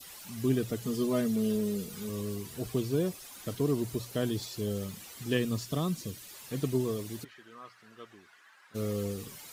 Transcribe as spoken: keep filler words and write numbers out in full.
были так называемые о эф зэ, которые выпускались для иностранцев. Это было в две тысячи двенадцатом году.